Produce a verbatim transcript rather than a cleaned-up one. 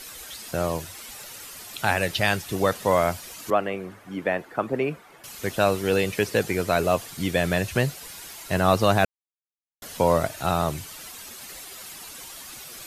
So I had a chance to work for a running event company, which I was really interested because I love event management. And I also had for um,